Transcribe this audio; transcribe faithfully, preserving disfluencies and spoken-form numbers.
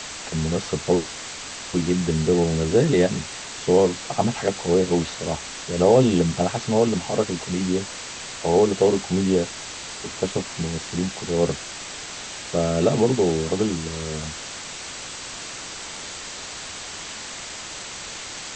كان ممثل قوي جدا ده وما زال يعني. بس هو عمل حاجات قوية قوي الصراحة. يعني هو اللي أنا حاسس إن هو اللي محرك الكوميديا، أو هو اللي طور الكوميديا واكتشف ممثلين كتار. فلا برضه راجل